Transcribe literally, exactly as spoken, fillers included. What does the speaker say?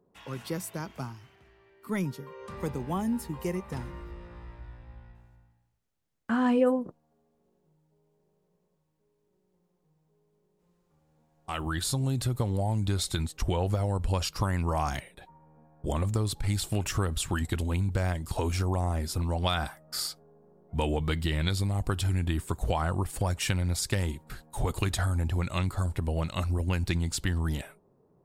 or just stop by. Grainger, for the ones who get it done. I'll... I recently took a long-distance twelve hour plus train ride. One of those peaceful trips where you could lean back, close your eyes, and relax. But what began as an opportunity for quiet reflection and escape quickly turned into an uncomfortable and unrelenting experience.